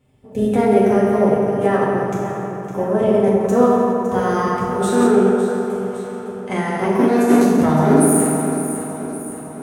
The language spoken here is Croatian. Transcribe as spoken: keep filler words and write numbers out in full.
Pitanje kako ja govorim na to, pa pokušavam ekonomski balans